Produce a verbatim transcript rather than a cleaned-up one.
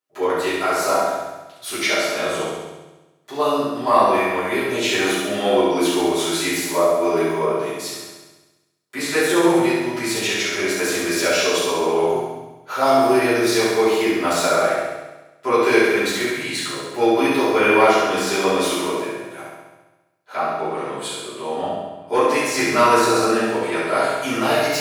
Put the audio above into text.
У порті Азов, сучасний Азов, план малоймовірний через умови близького сусідства великоординців. Після цього влітку тисяча чотириста сімдесят шостого року хан вирядився в похід на Сарай. Проте кримське військо побито переважними силами супротивника. Хан повернувся додому, ординці гналися за ним по п'ятах і навіть